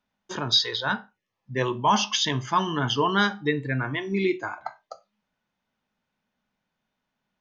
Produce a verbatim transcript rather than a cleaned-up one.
francesa, del bosc se'n fa una zona d'entrenament militar.